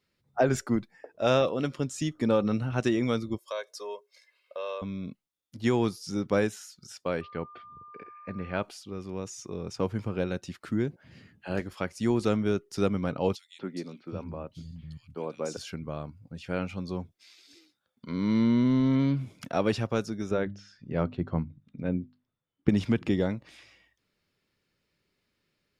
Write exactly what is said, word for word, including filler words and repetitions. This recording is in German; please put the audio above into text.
Alles gut. Äh, und im Prinzip, genau, dann hat er irgendwann so gefragt, so, ähm, jo, weil es, es war, ich glaube, Ende Herbst oder sowas, äh, es war auf jeden Fall relativ kühl. Dann hat er gefragt, jo, sollen wir zusammen in mein Auto gehen und zusammen warten dort, weil es schön warm. Und ich war dann schon so, mm, aber ich habe halt so gesagt, ja, okay, komm. Und dann bin ich mitgegangen.